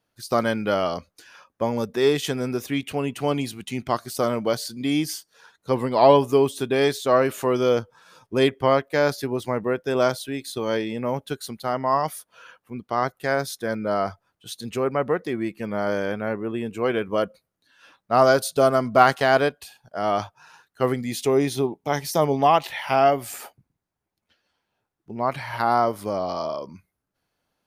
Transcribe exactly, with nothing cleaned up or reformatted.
Pakistan and uh, Bangladesh, and then the three twenty twenties between Pakistan and West Indies. Covering all of those today. Sorry for the late podcast. It was my birthday last week, so I, you know, took some time off from the podcast and uh, just enjoyed my birthday week, and I and I really enjoyed it. But now that's done, I'm back at it, uh, covering these stories. So Pakistan will not have will not have um,